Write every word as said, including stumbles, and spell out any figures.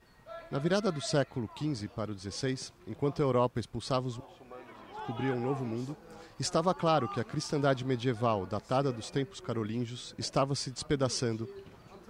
Na virada do século quinze para o dezesseis, enquanto a Europa expulsava os muçulmanos e descobria um novo mundo, estava claro que a cristandade medieval, datada dos tempos carolíngios, estava se despedaçando